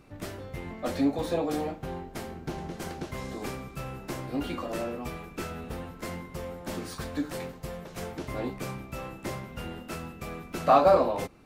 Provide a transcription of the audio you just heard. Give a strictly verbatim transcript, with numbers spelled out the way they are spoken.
아転校生の 과정이야? 또 연기 갈아놔라. 좀 스크뜨게. 아니? 나가가 막